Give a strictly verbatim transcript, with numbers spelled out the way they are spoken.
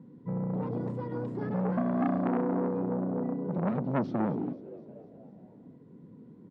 Radio Salou.